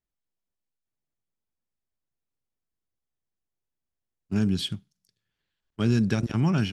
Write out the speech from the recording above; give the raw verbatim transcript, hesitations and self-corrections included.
Ouais, bien sûr. Moi, dernièrement, là,